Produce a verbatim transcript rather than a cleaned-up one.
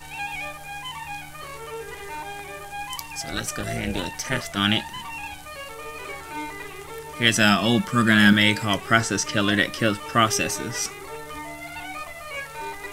So let's go ahead and do a test on it. Here's an old program I made called Process Killer that kills processes.